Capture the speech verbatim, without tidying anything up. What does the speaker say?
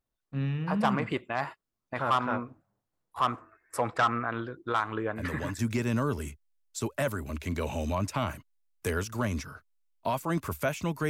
อืถ้าจำไม่ผิดนะในความความทรงจำอันลางเลือน And the ones who get in early so everyone can go home on time. There's Grainger, offering professional grade